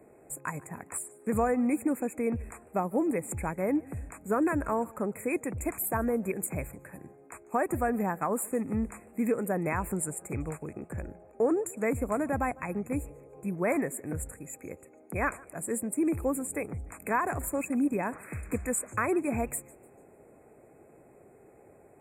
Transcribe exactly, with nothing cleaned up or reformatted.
des Alltags. Wir wollen nicht nur verstehen, warum wir strugglen, sondern auch konkrete Tipps sammeln, die uns helfen können. Heute wollen wir herausfinden, wie wir unser Nervensystem beruhigen können und welche Rolle dabei eigentlich die Wellness-Industrie spielt. Ja, das ist ein ziemlich großes Ding. Gerade auf Social Media gibt es einige Hacks,